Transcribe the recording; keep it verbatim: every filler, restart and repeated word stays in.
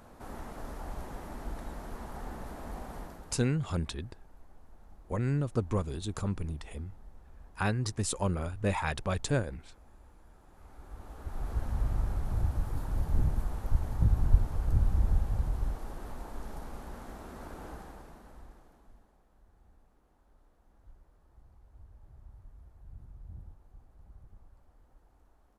Hunted, one of the brothers accompanied him, and this honor they had by turns.